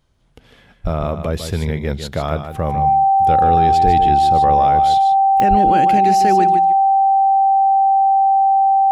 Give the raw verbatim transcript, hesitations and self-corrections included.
uh, by sinning against God from the earliest ages of our lives. And can I just say with